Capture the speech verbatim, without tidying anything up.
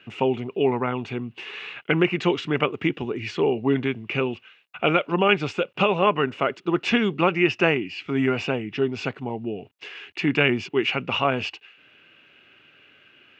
unfolding all around him. And Mickey talks to me about the people that he saw wounded and killed. And that reminds us that Pearl Harbor, in fact, there were two bloodiest days for the U S A during the Second World War. Two days which had the highest